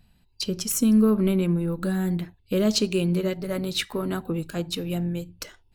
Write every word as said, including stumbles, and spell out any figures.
kye kisinga obunene mu Uganda era kigendera ddala ne kikoona ku bikajjo bya Mmetta.